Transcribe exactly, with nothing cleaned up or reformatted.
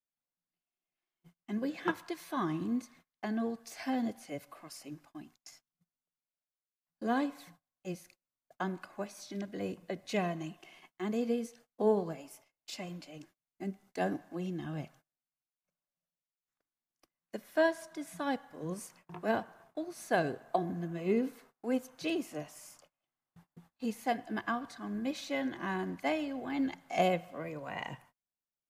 And we have to find an alternative crossing point. Life is unquestionably a journey, and it is always changing, and don't we know it? The first disciples were also on the move with Jesus. He sent them out on mission, and they went everywhere.